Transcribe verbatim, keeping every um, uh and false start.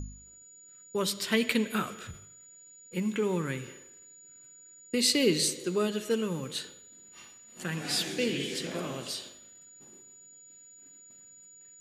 was taken up in glory. This is the word of the Lord. Thanks be to God.